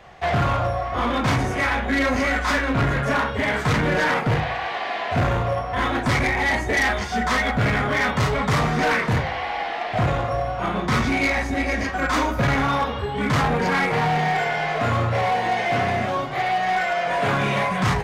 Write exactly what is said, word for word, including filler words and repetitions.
All my bitches got real hair, chillin' with the top down, strip it out. I'ma take her ass down, she bring her pin around, put her both night. I'm a bougie ass nigga, just the roof at home, you know it right.